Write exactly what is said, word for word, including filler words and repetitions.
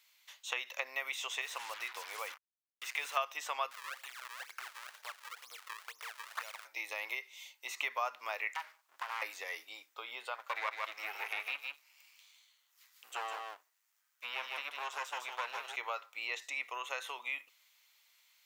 सहित अन्य विषयों से संबंधित होंगे भाई। इसके साथ ही समाज दी जाएंगे, इसके बाद मेरिट पढ़ाई जाएगी। तो ये जानकारी आपके लिए रहेगी। जो पीएमटी की प्रोसेस होगी पहले, उसके बाद पीएचटी की प्रोसेस होगी,